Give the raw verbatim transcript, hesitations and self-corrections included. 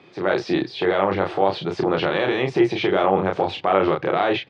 se, vai, se chegarão os reforços da segunda janela, e nem sei se chegarão reforços para as laterais.